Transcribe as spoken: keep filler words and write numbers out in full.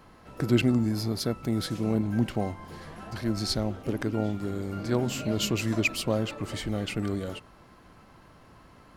Que dois mil e dezassete tenha sido um ano muito bom de realização para cada um de, deles nas suas vidas pessoais, profissionais, familiares.